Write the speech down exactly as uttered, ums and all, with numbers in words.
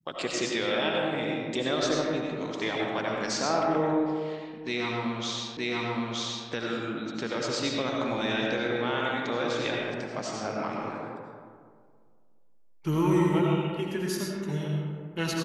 cualquier sitio de anime. Tiene doce capítulos, digamos, para empezarlo, digamos, digamos, te, l- te lo haces así con las comodidades de ver un anime y todo eso, y ya después te pasas al manga. Todo igual, qué interesante. Es